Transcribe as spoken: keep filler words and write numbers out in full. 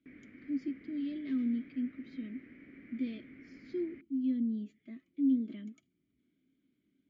constituye la única incursión de su guionista en el drama.